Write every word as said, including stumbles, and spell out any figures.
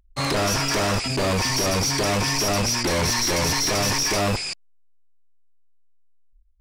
go, go, go, go, go, go, go, go.